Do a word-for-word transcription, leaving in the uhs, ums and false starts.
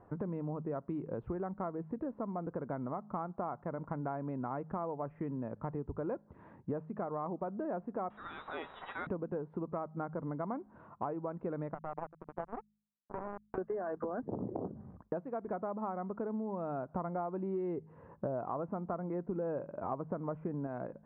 මේ මොහොතේ අපි ශ්‍රී ලංකාවේ සිට සම්බන්ධ කරගන්නවා කාන්තා කැරම් කණ්ඩායමේ නායිකාව වශයෙන් කටයුතු කළ යසිකා රාහුපද්ද. යසිකා ඔබට සුබ ප්‍රාර්ථනා කරන ගමන් ආයුබෝවන් කියලා මේ කතා බහ කරනවා. ආයුබෝවන්. යසිකා අපි කතා බහ ආරම්භ කරමු තරඟාවලියේ අවසන් තරඟය තුල අවසන් වශයෙන්